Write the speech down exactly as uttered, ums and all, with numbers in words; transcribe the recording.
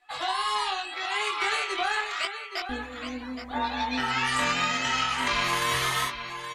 Oh, galing, galing, di ba? Galing, di ba?